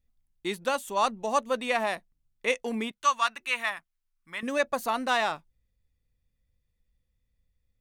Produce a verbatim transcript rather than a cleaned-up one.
ਇਸ ਦਾ ਸੁਆਦ ਬਹੁਤ ਵਧੀਆ ਹੈ। ਇਹ ਉਮੀਦ ਤੋਂ ਵਧ ਕੇ ਹੈ, ਮੈਨੂੰ ਇਹ ਪਸੰਦ ਆਇਆ।